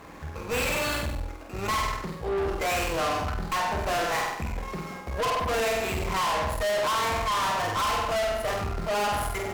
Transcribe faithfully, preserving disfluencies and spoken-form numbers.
Really math all day long. I prefer Mac. What phone do you have? So I have an iPhone seven Plus.